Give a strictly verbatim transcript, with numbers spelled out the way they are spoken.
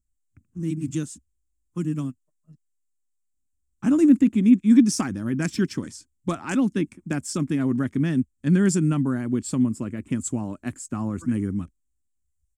maybe just put it on. I don't even think you need, you can decide that, right? That's your choice. But I don't think that's something I would recommend. And there is a number at which someone's like, I can't swallow X dollars right. negative money.